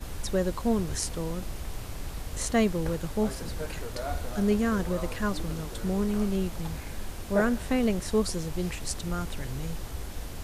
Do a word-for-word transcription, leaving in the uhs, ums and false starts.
It's where the corn was stored, the stable where the horses were kept, and the yard where the cows were milked morning and evening were unfailing sources of interest to Martha and me.